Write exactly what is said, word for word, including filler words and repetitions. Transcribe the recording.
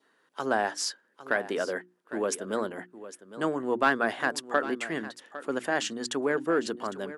"Alas," cried the other, who was the milliner, "no one will buy my hats partly trimmed, for the fashion is to wear birds upon them,